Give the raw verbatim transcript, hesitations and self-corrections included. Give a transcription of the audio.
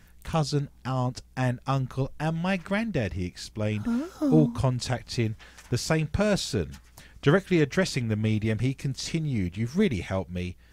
cousin, aunt and uncle and my granddad, he explained, oh. all contacting the same person. Directly addressing the medium, he continued, "You've really helped me.